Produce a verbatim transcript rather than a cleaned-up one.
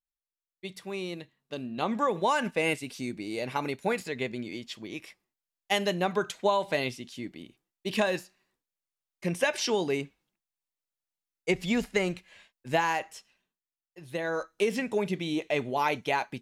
between the number one fantasy Q B and how many points they're giving you each week and the number twelve fantasy Q B. Because conceptually, if you think that there isn't going to be a wide gap